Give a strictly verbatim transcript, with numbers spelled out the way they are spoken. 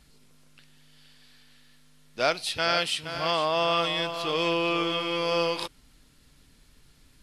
در چشمهای تو